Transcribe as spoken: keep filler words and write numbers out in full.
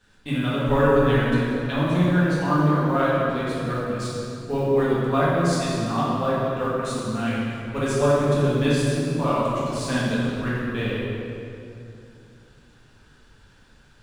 In another part of the narrative, Elmfinger and his army arrive in a place of darkness, well, where the blackness is not like the darkness of night, but is likened to the mists and clouds which descend at the break of day.